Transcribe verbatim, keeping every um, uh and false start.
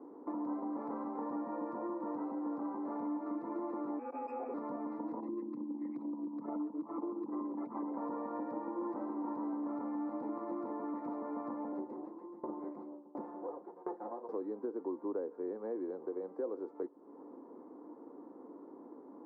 Oyentes de Cultura F M, evidentemente, a los espectadores.